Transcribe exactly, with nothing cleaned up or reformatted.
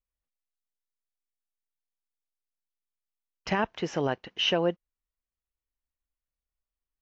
Tap to select Show It.